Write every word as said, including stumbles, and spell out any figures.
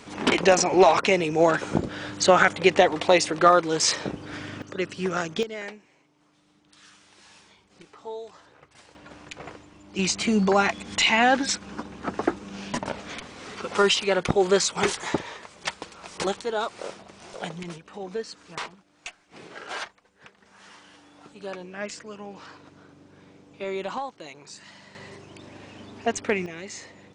it doesn't lock anymore. So I'll have to get that replaced regardless. But if you uh, get in, you pull these two black tabs. But first you gotta pull this one, lift it up, and then you pull this down. You got a nice little area to haul things. That's pretty nice.